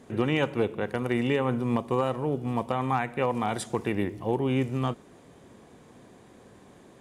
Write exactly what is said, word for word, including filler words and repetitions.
ಧ್ವನಿ ಎತ್ತಬೇಕು. ಯಾಕಂದರೆ ಇಲ್ಲಿ ಮತದಾರರು ಮತವನ್ನು ಹಾಕಿ ಅವ್ರನ್ನ ಆರಿಸ್ಕೊಟ್ಟಿದ್ದೀವಿ. ಅವರು ಇದನ್ನ